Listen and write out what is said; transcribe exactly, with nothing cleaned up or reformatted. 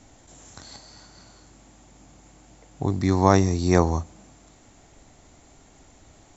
убивая еву